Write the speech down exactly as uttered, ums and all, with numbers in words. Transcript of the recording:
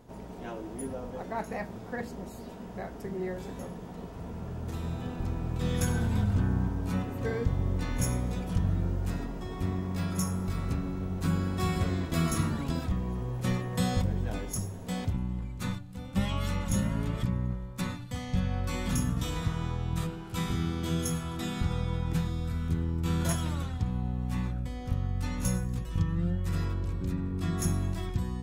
Kelly, we love it. I got that for Christmas about two years ago. It's good.